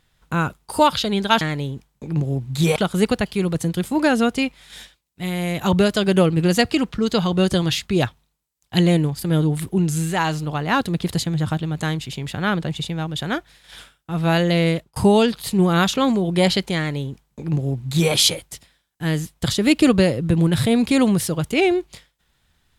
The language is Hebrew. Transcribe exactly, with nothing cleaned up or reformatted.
הכוח שנדרש, אני מרוגע להחזיק אותה כאילו בצנטריפוגה הזאת, הרבה יותר גדול. בגלל זה כאילו פלוטו הרבה יותר משפיע עלינו. זאת אומרת, הוא זז נורא לאט, הוא מקיף את השמש אחת ל-מאתיים ושישים שנה, מאתיים ושישים וארבע שנה, אבל כל תנועה שלו מורגשת, יעני, מורגשת. אז תחשבי כאילו במונחים כאילו מסורתיים,